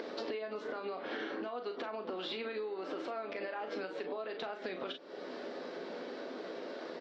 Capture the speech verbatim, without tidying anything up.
što jednostavno da odu tamo da uživaju sa svojom generacijom, da se bore časno i pošteno.